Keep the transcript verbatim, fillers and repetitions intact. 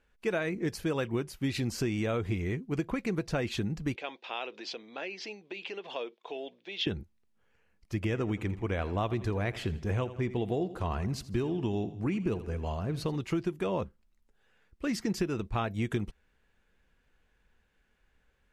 G'day, it's Phil Edwards, Vision C E O here, with a quick invitation to become part of this amazing beacon of hope called Vision. Together we can put our love into action to help people of all kinds build or rebuild their lives on the truth of God. Please consider the part you can play